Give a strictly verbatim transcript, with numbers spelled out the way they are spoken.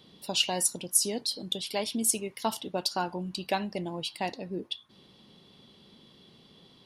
Verschleiß reduziert und durch gleichmäßige Kraftübertragung die Ganggenauigkeit erhöht.